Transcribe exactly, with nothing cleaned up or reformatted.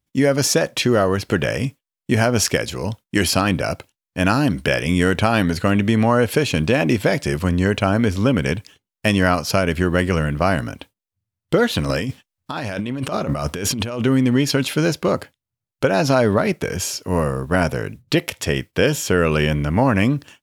You have a set two hours per day, you have a schedule, you're signed up, and I'm betting your time is going to be more efficient and effective when your time is limited and you're outside of your regular environment. Personally, I hadn't even thought about this until doing the research for this book. But as I write this, or rather dictate this early in the morning,